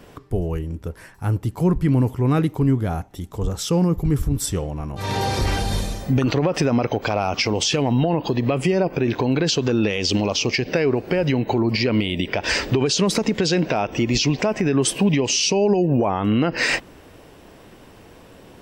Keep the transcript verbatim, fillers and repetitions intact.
Point. Anticorpi monoclonali coniugati, cosa sono e come funzionano? Bentrovati da Marco Caracciolo, siamo a Monaco di Baviera per il congresso dell'ESMO, la Società Europea di Oncologia Medica, dove sono stati presentati i risultati dello studio SOLO-One